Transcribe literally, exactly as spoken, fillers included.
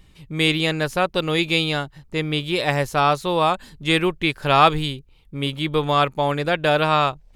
मेरियां नसां तनोई गेइयां ते मिगी ऐह्सास होआ जे रुट्टी खराब ही। मिगी बमार पौने दा डर हा।